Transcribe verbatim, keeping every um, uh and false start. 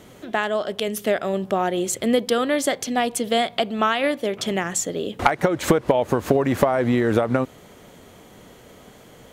battle against their own bodies, and the donors at tonight's event admire their tenacity. I coach football for forty-five years. I've known